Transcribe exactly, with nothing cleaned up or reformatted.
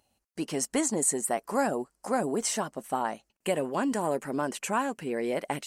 Because businesses that grow, grow with Shopify. Get a one dollar per month trial period at